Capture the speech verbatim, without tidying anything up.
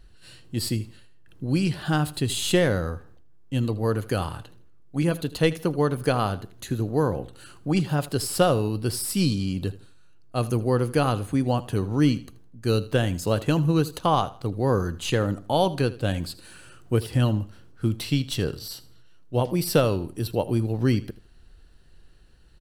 You see, we have to share in the Word of God. We have to take the Word of God to the world. We have to sow the seed of the Word of God if we want to reap good things. Let him who is taught the Word share in all good things with him who teaches. What we sow is what we will reap.